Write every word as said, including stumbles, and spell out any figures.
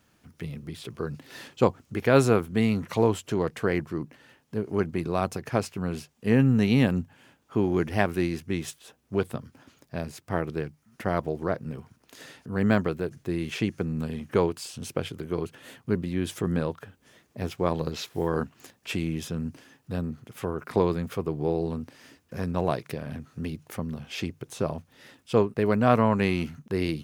being a beast of burden. So because of being close to a trade route, there would be lots of customers in the inn who would have these beasts with them as part of their travel retinue. Remember that the sheep and the goats, especially the goats, would be used for milk as well as for cheese and then for clothing for the wool and, and the like, uh, meat from the sheep itself. So they were not only the